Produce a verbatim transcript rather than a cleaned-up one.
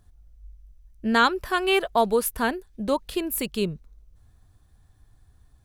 নামথাংয়ের অবস্থান দক্ষিণ সিকিম।